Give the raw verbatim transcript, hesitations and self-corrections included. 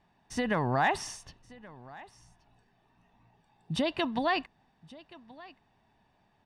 Is it arrest? Is it arrest? Jacob Blake. Jacob Blake.